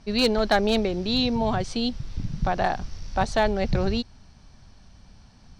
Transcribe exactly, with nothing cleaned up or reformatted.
Vivir, ¿no? También vendimos así para pasar nuestros días.